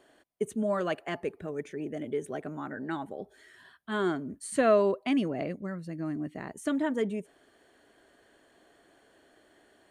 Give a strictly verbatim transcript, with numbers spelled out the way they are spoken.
it's more like epic poetry than it is like a modern novel. Um, so anyway, where was I going with that? Sometimes I do